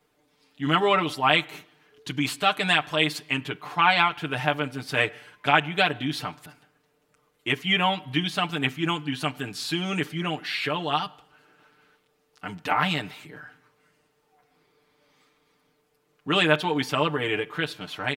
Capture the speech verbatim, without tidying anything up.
You remember what it was like to be stuck in that place and to cry out to the heavens and say, God, you got to do something. If you don't do something, if you don't do something soon, if you don't show up, I'm dying here. Really, that's what we celebrated at Christmas, right?